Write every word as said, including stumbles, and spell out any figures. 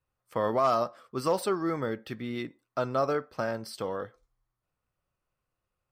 For a while was also rumoured to be another planned store.